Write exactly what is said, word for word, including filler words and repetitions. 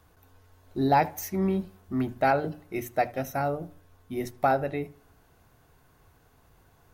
Lakshmi Mittal está casado y es padre.